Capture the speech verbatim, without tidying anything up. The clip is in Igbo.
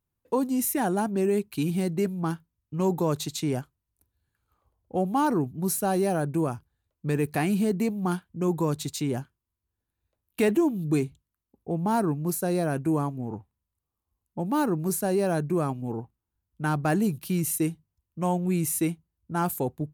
onye isi ala mere ka ihe dị mma n'oge ọchịchị ya. Umaru Musa Yar'Adua mere ka ihe dị mma n'oge ọchịchị ya. Kedu mgbe Umaru Musa Yar'Adua nwụrụ? Umaru Musa Yar'Adua nwụrụ n'abalị nke ise n'ọnwa ise n'afọ puku